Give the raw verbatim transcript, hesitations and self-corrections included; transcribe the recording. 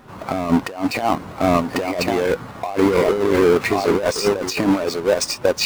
Um, downtown. Um, downtown. The audio earlier of his arrest. That's him as arrest. That's